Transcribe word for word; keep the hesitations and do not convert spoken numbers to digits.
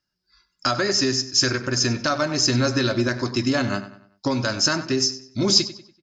A veces se representaban escenas de la vida cotidiana, con danzantes, música